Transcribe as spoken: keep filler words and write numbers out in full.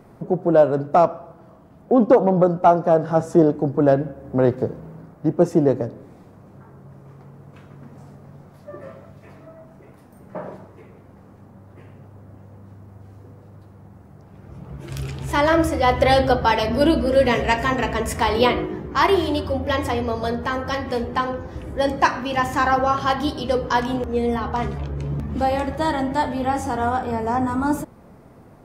kumpulan rentap untuk membentangkan hasil kumpulan mereka. Dipersilakan. Salam sejahtera kepada guru-guru dan rakan-rakan sekalian. Hari ini kumpulan saya membentangkan tentang rentak Wira Sarawak Hagi Hidup Agi Nyelaban. Biodata rentak Wira Sarawak ialah nama